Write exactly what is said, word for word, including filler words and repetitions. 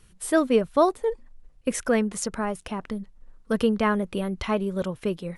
"Sylvia Fulton?" exclaimed the surprised captain, looking down at the untidy little figure.